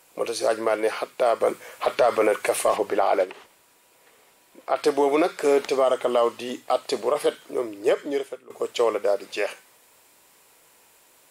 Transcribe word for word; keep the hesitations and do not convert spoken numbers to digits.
moo tax si ajmal ne xattaa ban xattaa banat kafaahu bil alami atte boobu nag tabaarakallaahu di atte bu rafet ñoom ñëpp ñu rafetlu ko coow la daal di jeex